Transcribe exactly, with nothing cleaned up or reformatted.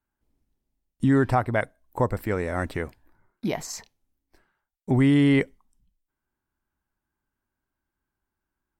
You're talking about corpophilia, aren't you? Yes. We